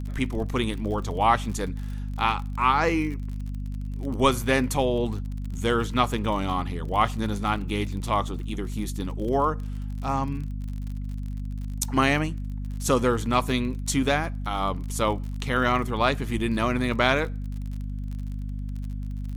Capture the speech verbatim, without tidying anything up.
people were putting it more to Washington. Uh, I was then told there's nothing going on here. Washington is not engaged in talks with either Houston or um, Miami. So there's nothing to that. Um, so carry on with your life if you didn't know anything about it.